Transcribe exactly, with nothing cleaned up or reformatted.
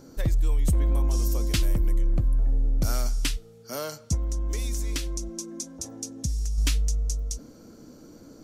Tastes good when you speak my motherfucking name, nigga. Uh, huh? Meezy.